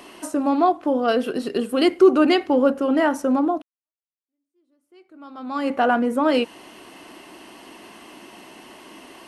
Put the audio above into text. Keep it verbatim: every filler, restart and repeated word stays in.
Ce moment pour, euh, je, je- je voulais tout donner pour retourner à ce moment. Je sais que ma maman est à la maison et